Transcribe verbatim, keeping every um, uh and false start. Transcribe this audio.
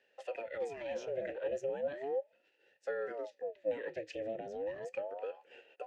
Also mal schon, wir können alles neu machen. So, die Adjektive oder so, das ist kein Problem.